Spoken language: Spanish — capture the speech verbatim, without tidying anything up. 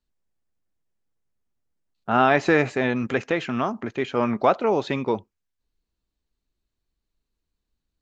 Ah, ese es en PlayStation, ¿no? ¿PlayStation cuatro o cinco?